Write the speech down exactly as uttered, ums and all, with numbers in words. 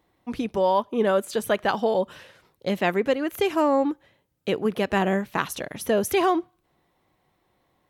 people, you know, it's just like that whole, if everybody would stay home, it would get better faster. So stay home.